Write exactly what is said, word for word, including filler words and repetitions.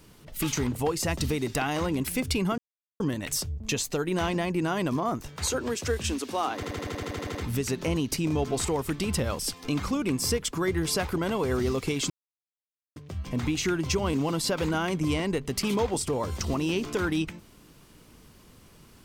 Featuring voice-activated dialing and fifteen hundred minutes. Just thirty-nine ninety-nine a month. Certain restrictions apply. Visit any T-Mobile store for details, including six greater Sacramento area locations. And be sure to join one oh seven point nine The End at the T-Mobile store, twenty-eight thirty